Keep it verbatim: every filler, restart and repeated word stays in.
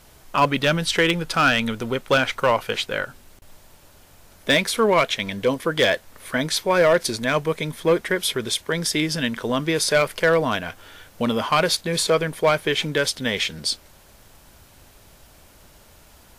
I'll be demonstrating the tying of the whiplash crawfish there. Thanks for watching, and don't forget, Frank's Fly Arts is now booking float trips for the spring season in Columbia, South Carolina, one of the hottest new southern fly fishing destinations.